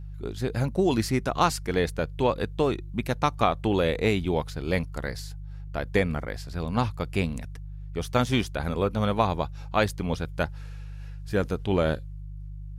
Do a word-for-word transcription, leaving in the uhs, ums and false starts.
se, hän kuuli siitä askeleesta, että, tuo, että toi, mikä takaa tulee, ei juokse lenkkareissa tai tennareissa. Siellä on nahkakengät. Jostain syystä hänellä oli tämmöinen vahva aistimus, että sieltä tulee